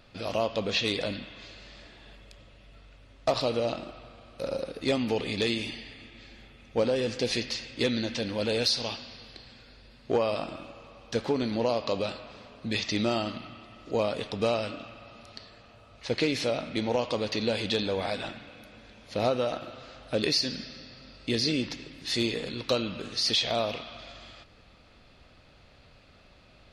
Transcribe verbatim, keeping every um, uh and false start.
إذا راقب شيئا أخذ ينظر إليه ولا يلتفت يمنة ولا يسرى، وتكون المراقبة باهتمام وإقبال، فكيف بمراقبة الله جل وعلا؟ فهذا الاسم يزيد في القلب استشعار